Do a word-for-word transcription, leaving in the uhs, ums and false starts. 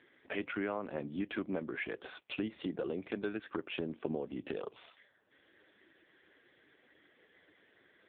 Patreon and YouTube memberships. Please see the link in the description for more details.